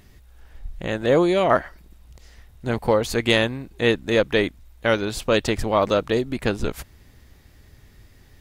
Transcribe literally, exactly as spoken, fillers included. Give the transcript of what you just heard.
And there we are. And of course, again, it the update or the display takes a while to update because of